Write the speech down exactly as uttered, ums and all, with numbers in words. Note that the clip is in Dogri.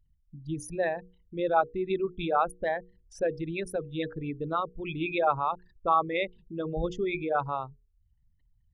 जिसलै में राती दी रुट्टी आस्तै सजरियां सब्जियां खरीदना भुल्ली गेआ हा तां में नमोश होई गेआ हा।